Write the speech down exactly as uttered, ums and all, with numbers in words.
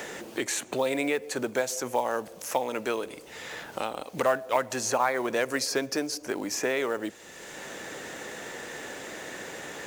explaining it to the best of our fallen ability. Uh, but our, our desire with every sentence that we say or every